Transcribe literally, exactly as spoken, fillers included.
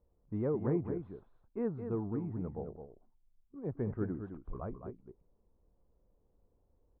The outrageous is the reasonable, if introduced politely.